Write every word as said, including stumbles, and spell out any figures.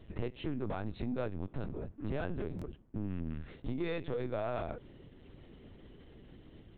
대출도 많이 증가하지 못하는 거예요. 제한적인 거죠. 음, 이게 저희가